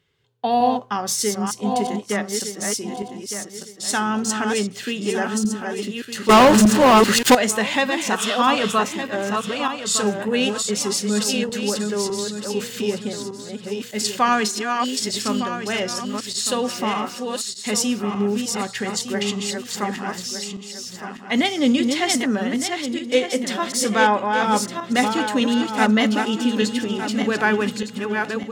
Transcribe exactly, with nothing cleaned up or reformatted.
all our sins into the depths of the sea. Psalms one oh three, eleven, twelve. For as the heavens are high above the earth, so great is his mercy toward those who fear him. As far as the east is from the west, so far has he removed our transgressions from us. And then in the New Testament, it, it talks about um, Matthew twenty, uh, Matthew eighteen, verse twenty-two, whereby when